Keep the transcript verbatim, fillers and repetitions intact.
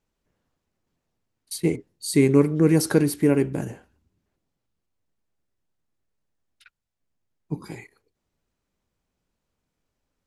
Sì, sì, non, non riesco a respirare bene. Ok.